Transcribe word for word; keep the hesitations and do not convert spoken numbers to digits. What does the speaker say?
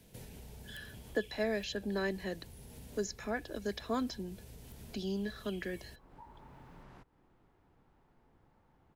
The parish of Ninehead was part of the Taunton Deane Hundred.